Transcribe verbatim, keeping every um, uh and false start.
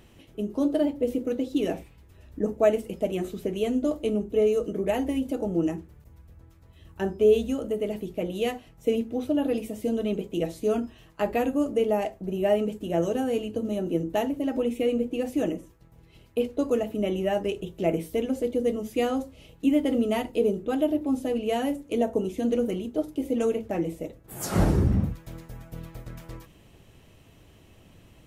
en contra de especies protegidas, los cuales estarían sucediendo en un predio rural de dicha comuna. Ante ello, desde la Fiscalía se dispuso la realización de una investigación a cargo de la Brigada Investigadora de Delitos Medioambientales de la Policía de Investigaciones. Esto con la finalidad de esclarecer los hechos denunciados y determinar eventuales responsabilidades en la comisión de los delitos que se logre establecer.